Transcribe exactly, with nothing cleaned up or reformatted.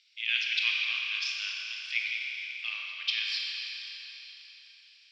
Yeah, as we talk about this, that I'm thinking of, which is